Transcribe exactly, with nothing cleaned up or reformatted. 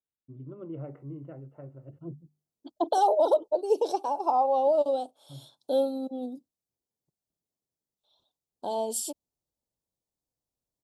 你那么厉害，肯定一下就猜出来了。我不厉害，好，我问问，嗯，呃，是